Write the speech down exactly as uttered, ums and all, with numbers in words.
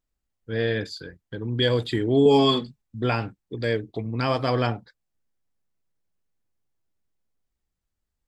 Ese, era un viejo chibúo blanco, de, como una bata blanca.